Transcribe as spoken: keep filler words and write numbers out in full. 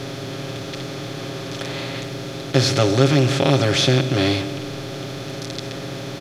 as the living Father sent me.